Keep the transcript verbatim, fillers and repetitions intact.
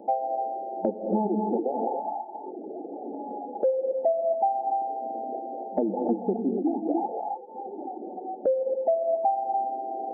الحصة الأولى.